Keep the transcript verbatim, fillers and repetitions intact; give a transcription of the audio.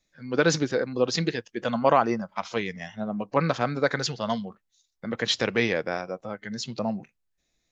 المدرس بت... المدرسين بت... بيتنمروا علينا حرفيا، يعني احنا لما كبرنا فهمنا ده كان اسمه تنمر، ده ما كانش تربيه، ده ده, ده كان اسمه تنمر.